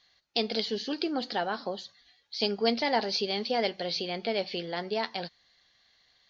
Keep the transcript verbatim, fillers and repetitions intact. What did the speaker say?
Entre sus últimos trabajos se encuentra la residencia del presidente de Finlandia, el